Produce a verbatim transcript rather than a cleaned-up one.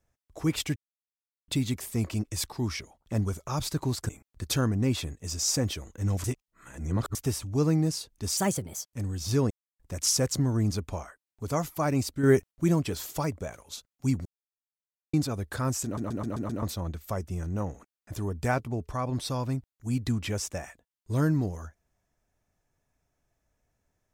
Quick strategic thinking is crucial, and with obstacles, determination is essential in over this willingness, decisiveness, and resilience that sets Marines apart. With our fighting spirit, we don't just fight battles. We Marines are the constant on to fight the unknown, and through adaptable problem solving, we do just that. Learn more